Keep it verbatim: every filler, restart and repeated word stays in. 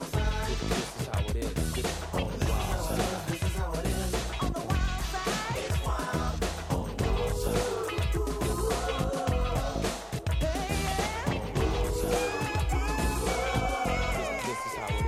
This is how it is. This is on the wild side. This is how it is. On the wild side. It's wild. On the wild side. Hey, yeah. On the wild side. This, this is how it is.